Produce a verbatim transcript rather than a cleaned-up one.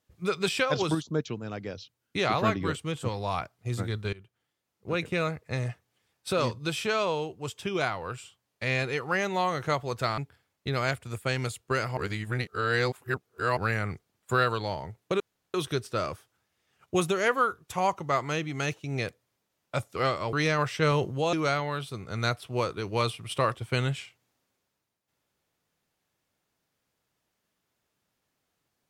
The, the show That's was Bruce Mitchell, then I guess. Yeah, I like Bruce Mitchell a lot. He's right. a good dude. Wade okay. Keller, eh. So yeah. the show was two hours, and it ran long a couple of times. You know, after the famous Bret Hart, the ran forever long, but it, it was good stuff. Was there ever talk about maybe making it a, th- a three-hour show? Was two hours, and, and that's what it was from start to finish?